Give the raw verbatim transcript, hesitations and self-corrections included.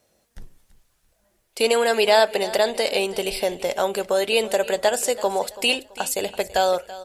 Tiene una mirada penetrante e inteligente, aunque podría interpretarse como hostil hacia el espectador.